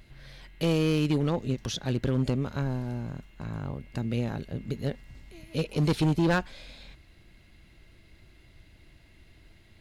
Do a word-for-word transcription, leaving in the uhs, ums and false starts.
Eh, I diu, no, i doncs, li preguntem a, a, també, a, a, en definitiva,